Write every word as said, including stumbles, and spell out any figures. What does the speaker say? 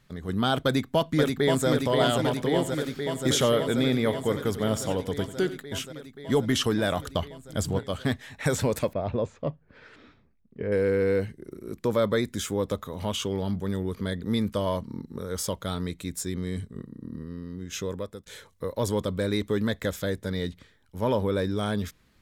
hogy már pedig papírpénzzel található, és a néni akkor közben azt hallottad, hogy tök, és jobb is, hogy lerakta. Ez volt a, ez volt a válasza. Továbbá itt is voltak hasonlóan bonyolult, meg mint a Szakál Miki című műsorban. Tehát az volt a belépő, hogy meg kell fejteni egy valahol egy lány